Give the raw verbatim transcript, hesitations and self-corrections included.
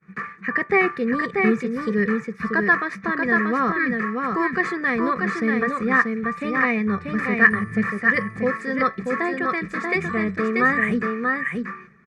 博多駅に隣接する博多バスターミナルは福岡市内の路線バスや県外へのバスが発着する交通の一大拠点として知られています。